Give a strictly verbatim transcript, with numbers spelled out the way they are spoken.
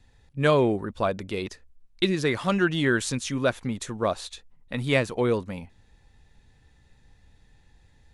"No," replied the gate. "It is a hundred years since you left me to rust, and he has oiled me."